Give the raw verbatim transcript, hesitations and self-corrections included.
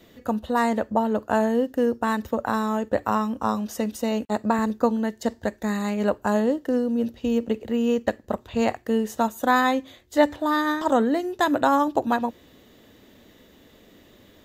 comply របស់លោកឪគឺបានធ្វើឲ្យព្រះអង្គអង្គផ្សេងផ្សេងដែលបានគង់នៅចិត្តប្រកាយលោកឪគឺមានភាពរីករាយទឹកប្រភពគឺស្រស់ស្រាយជ្រះថ្លារលីងតែម្ដងពុកម៉ែបង